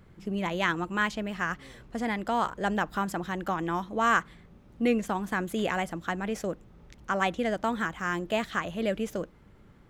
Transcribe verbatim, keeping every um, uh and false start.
คือมีหลายอย่างมากๆใช่ไหมคะเพราะฉะนั้นก็ลำดับความสำคัญก่อนเนาะว่าหนึ่ง สอง สาม สี่อะไรสำคัญมากที่สุดอะไรที่เราจะต้องหาทางแก้ไขให้เร็วที่สุด